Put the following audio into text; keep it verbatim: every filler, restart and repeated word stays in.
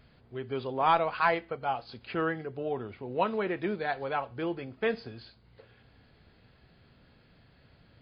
We, there's a lot of hype about securing the borders. Well, one way to do that without building fences